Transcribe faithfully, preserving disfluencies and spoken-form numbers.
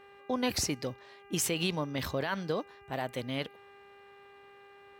un éxito y seguimos mejorando para tener